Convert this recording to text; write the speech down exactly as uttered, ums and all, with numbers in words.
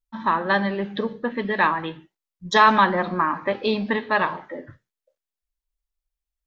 Una falla nelle truppe federali, già male armate e impreparate.